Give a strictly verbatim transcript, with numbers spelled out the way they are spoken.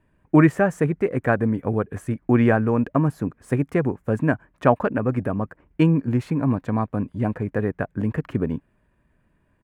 ꯑꯣꯔꯤꯁꯥ ꯁꯥꯍꯤꯇ꯭ꯌ academy award ꯑꯁꯤ ꯑꯣꯔꯤꯌꯥ ꯂꯣꯟ ꯑꯃꯁꯨꯡ ꯁꯥꯍꯤꯇ꯭ꯌꯕꯨ ꯐꯖꯅ ꯆꯥꯎꯈꯠꯅꯕꯒꯤꯗꯃꯛ ꯏꯪ ꯂꯤꯁꯤꯡ ꯑꯃ ꯆꯃꯥꯄꯟ ꯌꯥꯡꯈꯩ ꯇꯔꯦꯠꯇ ꯂꯤꯡꯈꯠꯈꯤꯕꯅꯤ꯫